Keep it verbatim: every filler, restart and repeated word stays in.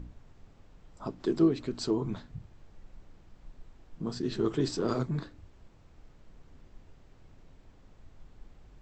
Habt ihr durchgezogen. Muss ich wirklich sagen.